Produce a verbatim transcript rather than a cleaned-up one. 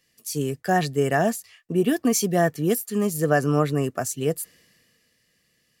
Ти каждый раз берет на себя ответственность за возможные последствия.